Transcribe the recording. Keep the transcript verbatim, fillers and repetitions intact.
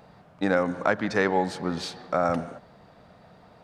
you know, I P tables was um,